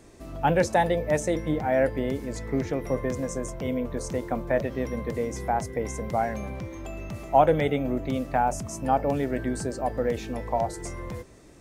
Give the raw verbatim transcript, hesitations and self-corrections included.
Understanding S A P I R P A is crucial for businesses aiming to stay competitive in today's fast-paced environment. Automating routine tasks not only reduces operational costs,